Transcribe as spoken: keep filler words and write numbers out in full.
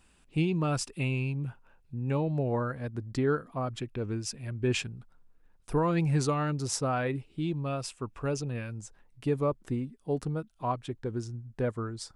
He must aim no more at the dear object of his ambition. Throwing his arms aside, he must, for present ends, give up the ultimate object of his endeavors.